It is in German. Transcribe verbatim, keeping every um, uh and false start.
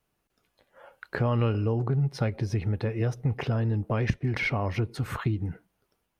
Colonel Logan zeigte sich mit der ersten kleinen Beispielcharge zufrieden.